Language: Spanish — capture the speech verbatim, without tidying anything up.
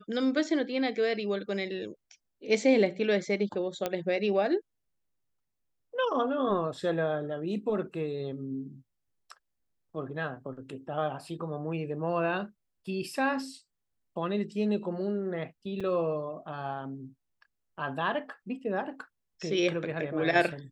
no me parece, no tiene nada que ver igual con el... ¿Ese es el estilo de series que vos solés ver igual? No, no, o sea, la, la vi porque, mm, porque nada, porque estaba así como muy de moda. Quizás poner tiene como un estilo a, a Dark, ¿viste Dark? Que Sí, creo que es alemana espectacular. esa.